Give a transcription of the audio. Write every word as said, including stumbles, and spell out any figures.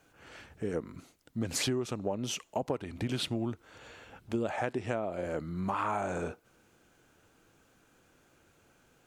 Øhm, men Zeros and Ones opper det en lille smule ved at have det her øh, meget